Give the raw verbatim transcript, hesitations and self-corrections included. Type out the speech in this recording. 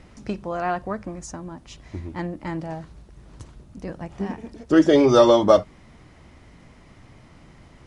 people that I like working with so much, mm-hmm. and, and uh, do it like that. Three things I love about